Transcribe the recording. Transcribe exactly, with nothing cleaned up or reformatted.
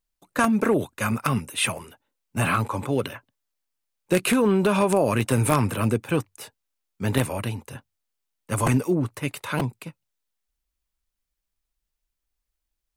Och han bråkade med Andersson när han kom på det. Det kunde ha varit en vandrande prutt, men det var det inte. Det var en otäck tanke.